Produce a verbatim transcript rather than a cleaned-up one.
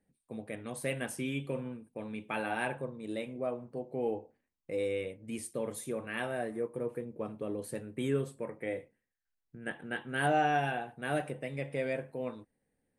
como que no sé, nací con, con mi paladar, con mi lengua un poco eh, distorsionada, yo creo que en cuanto a los sentidos, porque na- na- nada, nada que tenga que ver con